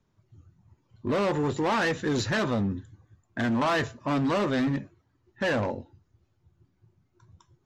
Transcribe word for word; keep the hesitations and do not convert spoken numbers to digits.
Love with life is heaven, and life unloving, hell.